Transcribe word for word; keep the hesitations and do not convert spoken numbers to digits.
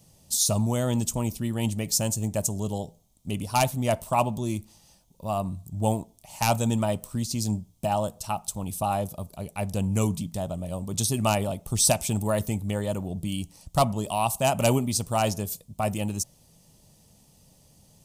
somewhere in the twenty-three range makes sense. I think that's a little maybe high for me. I probably um, won't have them in my preseason ballot top twenty-five. I, I've done no deep dive on my own, but just in my like perception of where I think Mariota will be, probably off that. But I wouldn't be surprised if by the end of this